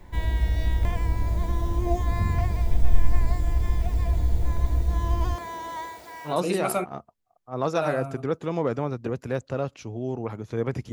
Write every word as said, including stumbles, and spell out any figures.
انا قصدي هتلاقيش مثلا. انا قصدي على الحاجات- آه، التدريبات اللي هم بيقدموا، التدريبات اللي هي الثلاث شهور والحاجات التدريبات